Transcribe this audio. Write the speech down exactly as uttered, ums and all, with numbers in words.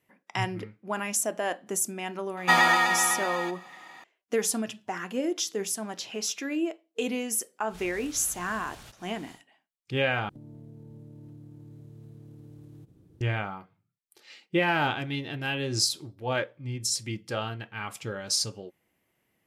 And mm-hmm. when I said that this Mandalorian is so, there's so much baggage, there's so much history, it is a very sad planet. Yeah. Yeah. Yeah, I mean, and that is what needs to be done after a civil war.